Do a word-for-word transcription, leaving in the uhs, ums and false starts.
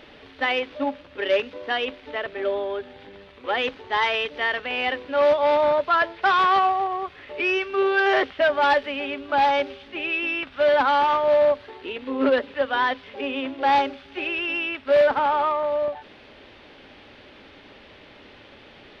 Zij soep brengt, zij er bloos. Wij tijd er werd no op het touw. I moest was in mijn stiefel hou. I moest was in mijn stiefel hou.